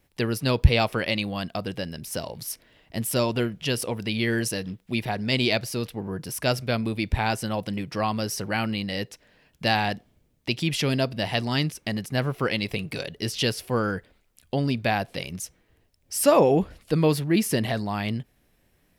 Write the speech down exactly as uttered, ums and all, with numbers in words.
there was no payoff for anyone other than themselves. And so they're just over the years, and we've had many episodes where we're discussing about MoviePass and all the new dramas surrounding it, that they keep showing up in the headlines, and it's never for anything good. It's just for only bad things. So the most recent headline